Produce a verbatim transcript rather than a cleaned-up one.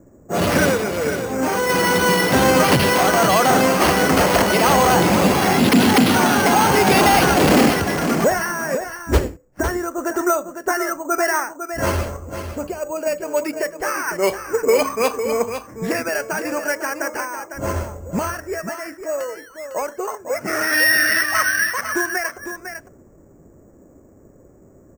तो क्या बोल रहे थे मोदी चचा? ये मेरा ताली रोकना चाहता था, मार दिया मैंने इसको। और तुम तुम मेरा तुम मेरा